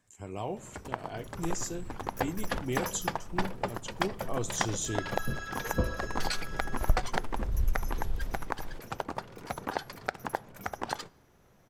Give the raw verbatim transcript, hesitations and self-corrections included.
Verlauf der Ereignisse wenig mehr zu tun, als gut auszusehen.